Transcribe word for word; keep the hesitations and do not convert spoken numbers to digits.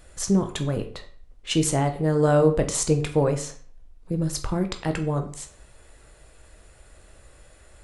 "It's not to wait," she said in a low but distinct voice. "We must part at once."